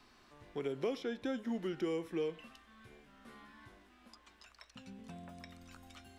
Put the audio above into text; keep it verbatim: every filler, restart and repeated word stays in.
Und dann wahrscheinlich der Jubeldörfler.